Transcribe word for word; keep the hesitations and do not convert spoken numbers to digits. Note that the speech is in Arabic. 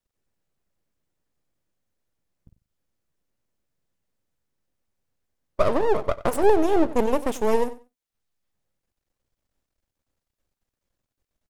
فأظن أظن إن هي مكلفة شوية.